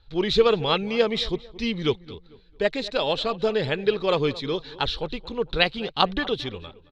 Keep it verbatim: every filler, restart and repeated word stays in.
পরিষেবার মান নিয়ে আমি সত্যিই বিরক্ত। প্যাকেজটা অসাবধানে হ্যান্ডেল করা হয়েছিল আর সঠিক কোনো ট্র্যাকিং আপডেটও ছিল না।